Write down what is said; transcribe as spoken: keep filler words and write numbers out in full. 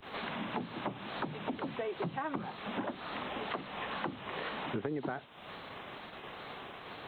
Straight the camera. The thing about